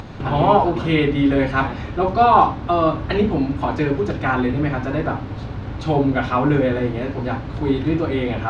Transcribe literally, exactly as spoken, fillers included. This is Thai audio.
อ๋อโอเคดีเลยครับแล้วก็เอออันนี้ผมขอเจอผู้จัดการเลยได้ไหมครับจะได้แบบชมกับเขาเลยอะไรอย่างเงี้ยผมอยากคุยด้วยตัวเองอะครับ